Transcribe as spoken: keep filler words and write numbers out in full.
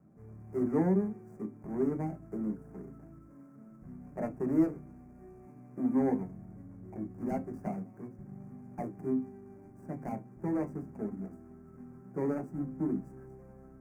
el oro se prueba en el fuego. Para tener un oro con quilates altos hay que sacar todas las escorias, todas las impurezas.